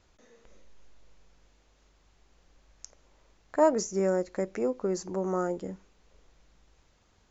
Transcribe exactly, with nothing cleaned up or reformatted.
как сделать копилку из бумаги